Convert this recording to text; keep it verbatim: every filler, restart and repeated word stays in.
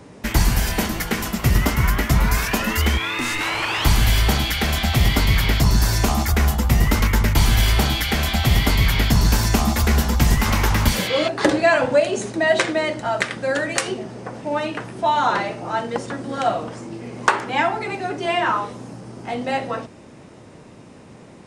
Waist measurement of thirty point five on Mister Blows. Now we're going to go down and met what